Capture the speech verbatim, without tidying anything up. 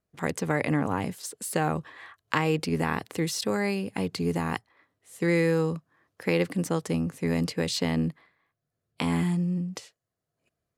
parts of our inner lives. So I do that through story. I do that through creative consulting, through intuition. And